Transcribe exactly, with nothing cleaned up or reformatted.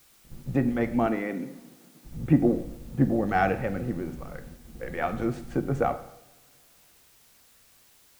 didn't make money, and people people were mad at him, and he was like, maybe I'll just sit this out.